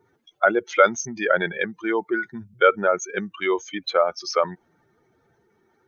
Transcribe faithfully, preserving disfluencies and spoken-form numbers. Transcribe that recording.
Alle Pflanzen, die einen Embryo bilden, werden als Embryophyta zusammengesetzt.